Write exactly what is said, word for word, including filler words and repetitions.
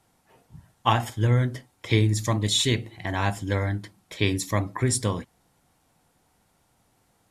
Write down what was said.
I've learned things from the ship and I've learned things from Crystal.